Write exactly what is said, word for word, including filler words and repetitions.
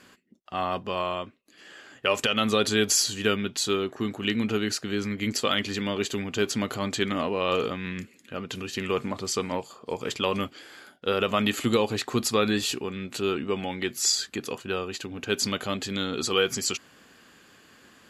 Aber ja, auf der anderen Seite jetzt wieder mit äh, coolen Kollegen unterwegs gewesen. Ging zwar eigentlich immer Richtung Hotelzimmer-Quarantäne, aber ähm, ja, mit den richtigen Leuten macht das dann auch auch echt Laune. Äh, da waren die Flüge auch echt kurzweilig und äh, übermorgen geht's geht's auch wieder Richtung Hotelzimmer-Quarantäne. Ist aber jetzt nicht so